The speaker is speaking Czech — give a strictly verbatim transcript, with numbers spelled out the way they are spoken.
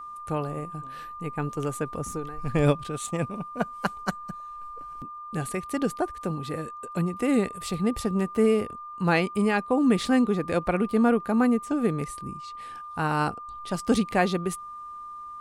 poli a někam to zase posune. Jo, přesně. No. Já se chci dostat k tomu, že oni ty všechny předměty mají i nějakou myšlenku, že ty opravdu těma rukama něco vymyslíš. A často říkáš, že bys